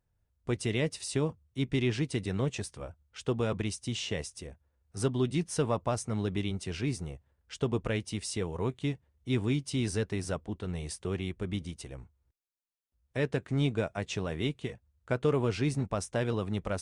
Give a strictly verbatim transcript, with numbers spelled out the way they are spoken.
Потерять все и пережить одиночество, чтобы обрести счастье, заблудиться в опасном лабиринте жизни, чтобы пройти все уроки и выйти из этой запутанной истории победителем. Это книга о человеке, которого жизнь поставила в непростую